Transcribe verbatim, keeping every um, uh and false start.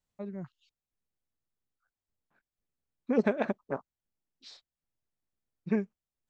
समझ में।